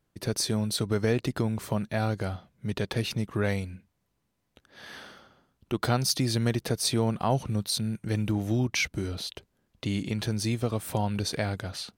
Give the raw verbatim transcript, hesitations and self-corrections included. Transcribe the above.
Meditation zur Bewältigung von Ärger mit der Technik Rain. Du kannst diese Meditation auch nutzen, wenn du Wut spürst, die intensivere Form des Ärgers.